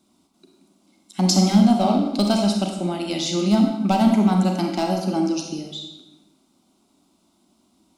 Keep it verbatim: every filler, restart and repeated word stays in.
En senyal de dol, totes les perfumeries Júlia varen romandre tancades durant dos dies.